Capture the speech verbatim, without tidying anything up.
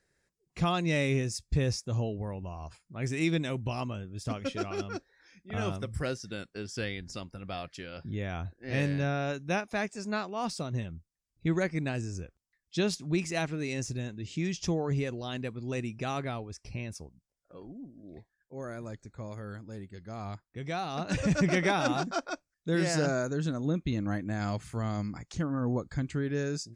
Kanye has pissed the whole world off. Like I said, even Obama was talking shit on him. You know, um, if the president is saying something about you. Yeah. yeah. And uh, that fact is not lost on him. He recognizes it. Just weeks after the incident, the huge tour he had lined up with Lady Gaga was canceled. Oh. Or I like to call her Lady Gaga. Gaga. Gaga. There's yeah. uh, there's an Olympian right now from, I can't remember what country it is.